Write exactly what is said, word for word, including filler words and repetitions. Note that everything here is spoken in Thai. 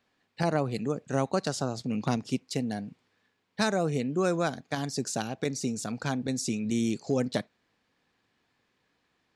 ถ้าเราเห็นด้วยเราก็จะสนับสนุนความคิดเช่นนั้นถ้าเราเห็นด้วยว่าการศึกษาเป็นสิ่งสำคัญเป็นสิ่งดีควรจัด